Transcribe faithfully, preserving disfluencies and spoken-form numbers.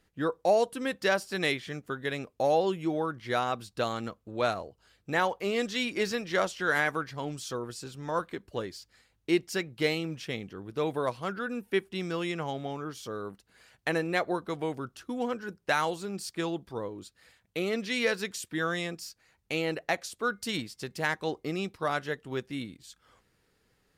your ultimate destination for getting all your jobs done well. Now, Angie isn't just your average home services marketplace. It's a game changer with over one hundred fifty million homeowners served and a network of over two hundred thousand skilled pros. Angie has experience and expertise to tackle any project with ease.